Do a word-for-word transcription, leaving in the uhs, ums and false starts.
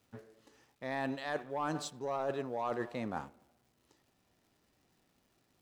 and at once blood and water came out.